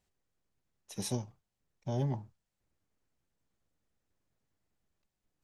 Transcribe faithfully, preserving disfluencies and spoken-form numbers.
C'est ça, carrément.